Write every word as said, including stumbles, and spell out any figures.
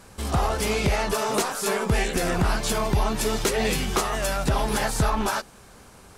어디에도 없을 rhythm 맞춰 one two three Don't mess up my